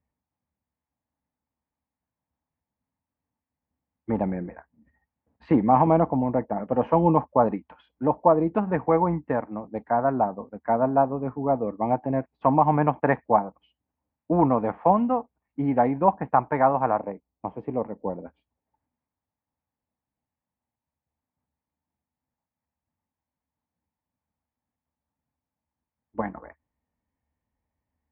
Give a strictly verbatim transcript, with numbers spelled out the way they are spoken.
Mira, mira, mira. Sí, más o menos como un rectángulo, pero son unos cuadritos. Los cuadritos de juego interno de cada lado, de cada lado de jugador, van a tener, son más o menos tres cuadros. Uno de fondo y de ahí dos que están pegados a la red. No sé si lo recuerdas. Bueno, ve.